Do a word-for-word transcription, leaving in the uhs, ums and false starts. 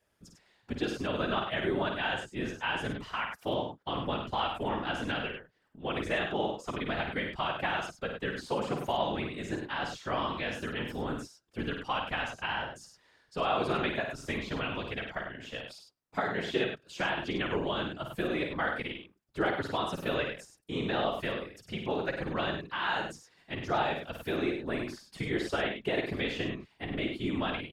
But just know that not everyone as is as impactful on one platform as another. One example, somebody might have a great podcast, but their social following isn't as strong as their influence through their podcast ads. So I always want to make that distinction when I'm looking at partnerships. Partnership strategy number one, affiliate marketing, direct response affiliates, email affiliates, people that can run ads and drive affiliate links to your site, get a commission, and make you money.